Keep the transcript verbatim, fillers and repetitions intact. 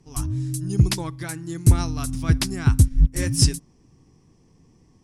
Ни много, ни мало, два дня эти